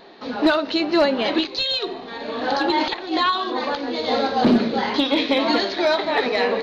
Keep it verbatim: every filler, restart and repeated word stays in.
No, keep doing it. We kill you. Give me the camera now. This girl trying to go.